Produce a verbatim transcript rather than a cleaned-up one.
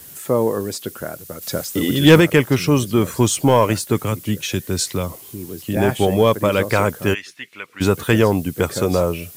Il y avait quelque chose de faussement aristocratique chez Tesla, qui n'est pour moi pas la caractéristique la plus attrayante du personnage.